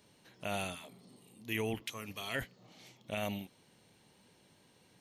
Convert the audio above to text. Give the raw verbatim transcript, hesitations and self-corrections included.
uh, the Old Town Bar. Um,